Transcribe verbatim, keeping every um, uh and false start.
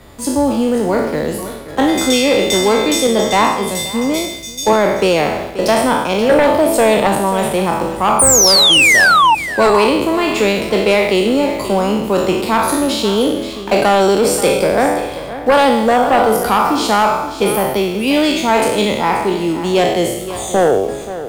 Possible human workers. Unclear if the workers in the back is a human or a bear, but that's not any of my concern as long as they have the proper work visa. While waiting for my drink, the bear gave me a coin for the capsule machine. I got a little sticker. What I love about this coffee shop is that they really try to interact with you via this poll.